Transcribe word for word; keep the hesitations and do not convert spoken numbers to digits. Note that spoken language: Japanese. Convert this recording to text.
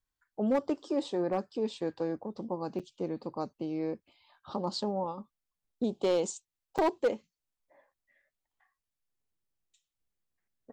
表九州、裏九州という言葉ができてるとかっていう話も聞いて、通って、